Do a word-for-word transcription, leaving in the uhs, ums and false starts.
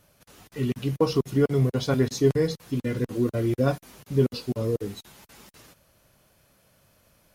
El equipo sufrió numerosas lesiones y la irregularidad de los jugadores.